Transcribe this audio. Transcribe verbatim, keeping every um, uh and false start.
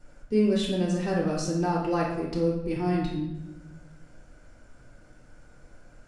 The Englishman is ahead of us and not likely to look behind him.